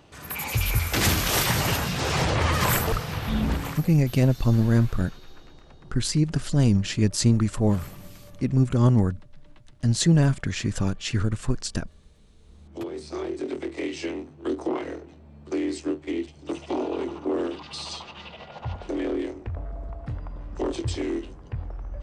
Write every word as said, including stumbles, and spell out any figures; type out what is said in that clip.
Looking again upon the rampart, perceived the flame she had seen before. It moved onward, and soon after she thought she heard a footstep. Voice identification required. Please repeat the following words. Chameleon. Fortitude.